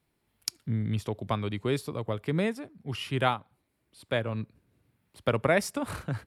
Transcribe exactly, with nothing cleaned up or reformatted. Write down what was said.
mi sto occupando di questo da qualche mese, uscirà, spero, spero presto,